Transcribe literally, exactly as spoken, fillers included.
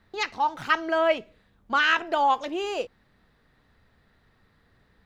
เนี่ยทองคำเลยมาเป็นดอกเลยพี่